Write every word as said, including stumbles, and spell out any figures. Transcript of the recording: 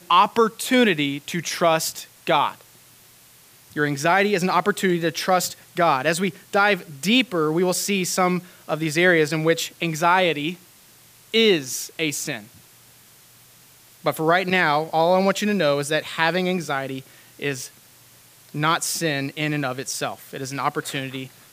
opportunity to trust God. Your anxiety is an opportunity to trust God. As we dive deeper, we will see some of these areas in which anxiety is a sin. But for right now, all I want you to know is that having anxiety is not sin in and of itself. It is an opportunity